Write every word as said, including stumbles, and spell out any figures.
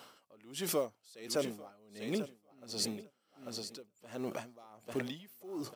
Og Lucifer, Satan, Lucifer, var jo en engel. Altså sådan, altså, han, han var på lige fod